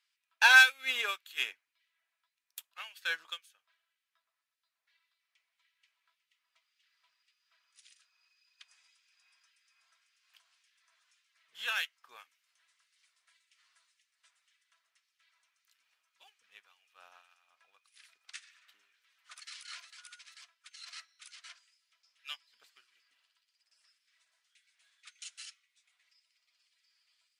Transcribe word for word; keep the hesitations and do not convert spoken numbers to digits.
Ah oui, ok. Ah, on se la joue comme ça. Direct, quoi. Bon, et eh ben on va... On va commencer par expliquer... Non, c'est pas ce que je voulais.